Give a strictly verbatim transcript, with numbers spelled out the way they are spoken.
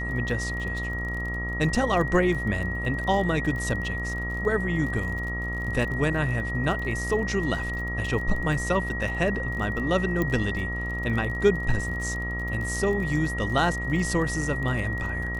a majestic gesture. And tell our brave men and all my good subjects, wherever you go, that when I have not a soldier left, I shall put myself at the head of my beloved nobility and my good peasants, and so use the last resources of my empire,